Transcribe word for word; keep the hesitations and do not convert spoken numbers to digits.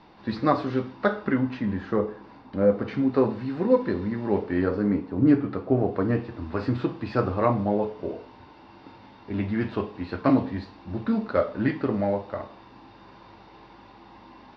То есть нас уже так приучили, что э, почему-то в Европе, в Европе я заметил, нету такого понятия там восемьсот пятьдесят грамм молоко. Или девятьсот пятьдесят. Там вот есть бутылка, литр молока.